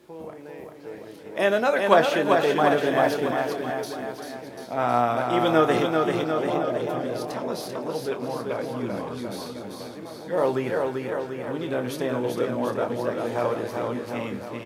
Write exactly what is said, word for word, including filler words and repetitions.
And another and question another that they might have been asking, asking, asking, asking uh, even though they know they know they know they know is tell us a little bit more about you, Moses. You're a leader, a leader, a leader. We need to understand a little bit more about exactly how it is how you came.